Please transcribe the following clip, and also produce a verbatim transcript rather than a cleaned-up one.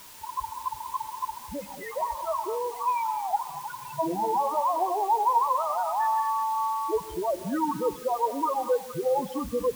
Looks like you just got a little bit closer to the